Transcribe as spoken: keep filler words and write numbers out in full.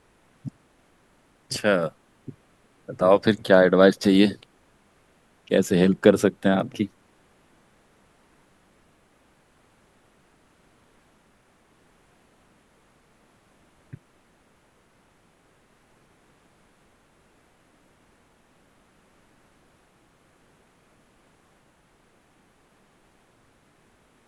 अच्छा, बताओ फिर क्या एडवाइस चाहिए, कैसे हेल्प कर सकते हैं आपकी।